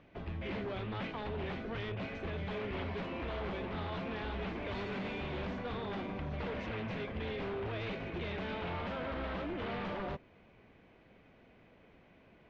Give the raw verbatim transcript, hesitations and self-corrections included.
You were my only friend, said the wind is blowing off, now there's gonna be a storm. Oh, train, take me away, yeah, now I wanna run low.